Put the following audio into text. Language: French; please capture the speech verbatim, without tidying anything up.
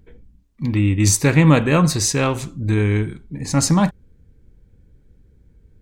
les, les historiens modernes se servent de essentiellement